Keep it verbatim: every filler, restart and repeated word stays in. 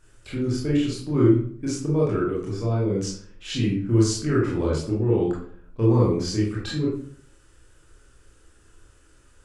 through the spacious blue, is the mother of the silence, she who has spiritualized the world, alone save for two